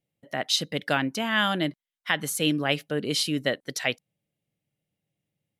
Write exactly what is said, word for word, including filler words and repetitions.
that ship had gone down and had the same lifeboat issue that the Titanic.